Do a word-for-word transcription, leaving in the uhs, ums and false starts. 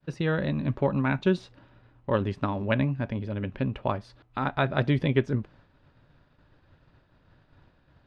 this year in important matches, or at least not winning. I think he's only been pinned twice. I, I, I do think it's important